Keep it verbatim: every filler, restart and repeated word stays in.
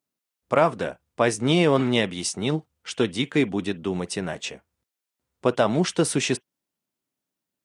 Правда, позднее он мне объяснил, что Дикой будет думать иначе. Потому что существует